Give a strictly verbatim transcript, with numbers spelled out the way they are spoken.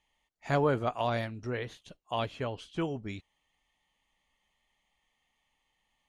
However I am dressed, I shall still be